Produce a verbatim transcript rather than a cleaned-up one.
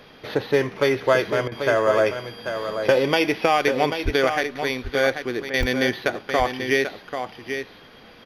Processing, please wait momentarily. So it may decide it wants to do a head clean first with it being a new set of cartridges.